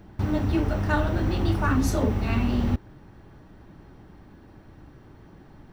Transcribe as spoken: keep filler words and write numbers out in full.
มันอยู่กับเขาแล้วมันไม่มีความสุขไง